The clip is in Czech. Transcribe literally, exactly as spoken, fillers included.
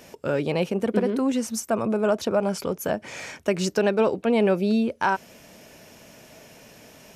jiných interpretů, mm-hmm. že jsem se tam objevila třeba na sloce, takže to nebylo úplně nový a